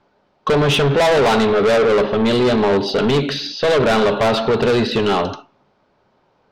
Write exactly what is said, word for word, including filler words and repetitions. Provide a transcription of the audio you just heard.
Com eixamplava l'ànima veure la família amb els amics celebrant la Pasqua tradicional.